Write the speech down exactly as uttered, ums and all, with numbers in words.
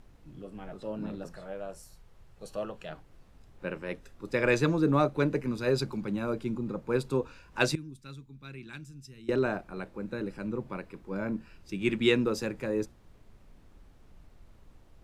los maratones, las carreras, pues todo lo que hago. Perfecto. Pues te agradecemos de nueva cuenta que nos hayas acompañado aquí en Contrapuesto. Ha sido un gustazo, compadre, y láncense ahí a la, a la cuenta de Alejandro para que puedan seguir viendo acerca de esto.